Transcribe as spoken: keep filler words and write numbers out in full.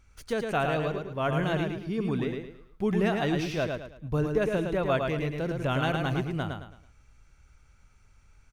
च्या चाऱ्यावर वाढणारी ही मुले पुढल्या आयुष्यात भलत्या सलत्या वाटेने तर जाणार नाहीत ना.